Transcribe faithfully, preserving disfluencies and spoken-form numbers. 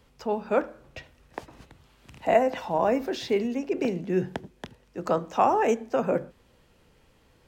Ta hørt. Her har jeg forskjellige bilder. Du kan ta et og hørt.